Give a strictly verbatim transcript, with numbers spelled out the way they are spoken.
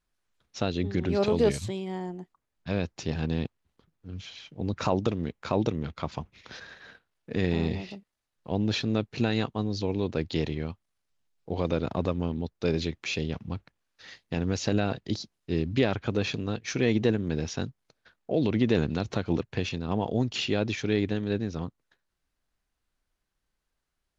Sadece Hmm, gürültü oluyor. yoruluyorsun yani. Evet yani üf, onu kaldırmıyor, kaldırmıyor kafam. Ee, Anladım. Onun dışında plan yapmanın zorluğu da geriyor. O kadar adamı mutlu edecek bir şey yapmak. Yani mesela ik- e, bir arkadaşınla şuraya gidelim mi desen olur gidelim der takılır peşine ama on kişi hadi şuraya gidelim mi dediğin zaman